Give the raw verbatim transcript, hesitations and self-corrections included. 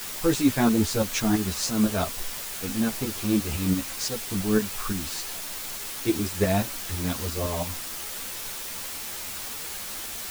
Percy found himself trying to sum it up, but nothing came to him except the word priest. It was that, and that was all.